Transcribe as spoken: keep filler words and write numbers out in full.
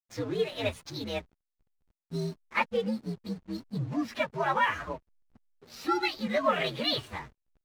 subir el skidder y hace y, y, y, y busca por abajo. Sube y luego regresa.